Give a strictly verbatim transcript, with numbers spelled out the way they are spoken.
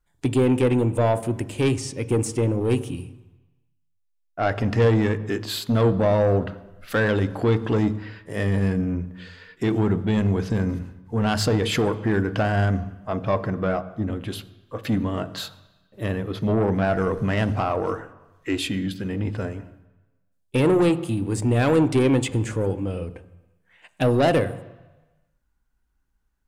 began getting involved with the case against Dan Oweke. I can tell you it snowballed fairly quickly, and it would have been within, when I say a short period of time, I'm talking about, you know, just a few months. And it was more a matter of manpower issues than anything. Dan Oweke was now in damage control mode. A letter